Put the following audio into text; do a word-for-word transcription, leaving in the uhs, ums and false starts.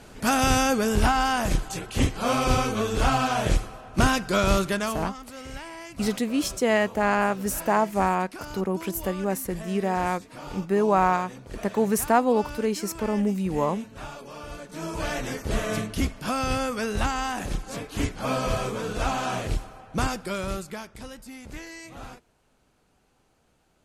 Her alive, to keep her alive. My girl's gonna... I rzeczywiście ta wystawa, którą przedstawiła Sedira, była taką wystawą, o której się sporo mówiło.